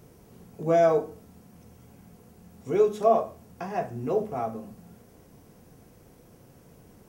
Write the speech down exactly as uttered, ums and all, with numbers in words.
Well, real talk, I have no problem